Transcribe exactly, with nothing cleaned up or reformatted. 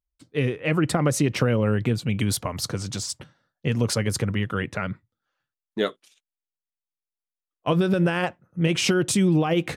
it, every time I see a trailer, it gives me goosebumps because it just it looks like it's going to be a great time. Yep. Other than that, make sure to like,